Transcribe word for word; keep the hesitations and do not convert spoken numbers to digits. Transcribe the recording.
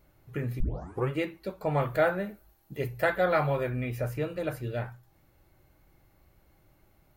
Principales proyectos como alcalde destaca la modernización de la ciudad.